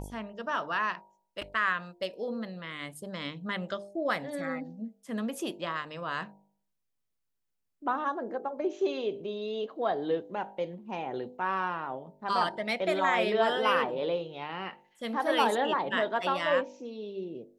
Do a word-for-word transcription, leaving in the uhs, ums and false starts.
ฉันก็แบบว่าไปตามไปอุ้มมันมาใช่ไหมมันก็ข่วนฉันฉันต้องไปฉีดยาไหมวะบ้ามันก็ต้องไปฉีดดีขวดลึกแบบเป็นแผลหรือเปล่าถ้าอ๋อแบบแต่ไม่เป็นไรเป็นรอยเลือดไหลเว้ยอะไรอย่างเงี้ยฉันถ้าเคยเป็นรอยเลือดฉีไหลเธอดบาดก็ต้องไปทะยักฉีด